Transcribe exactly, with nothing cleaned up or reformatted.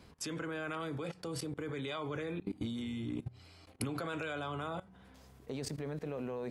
siempre me he ganado mi puesto, siempre he peleado por él y nunca me han regalado nada. Ellos simplemente lo, lo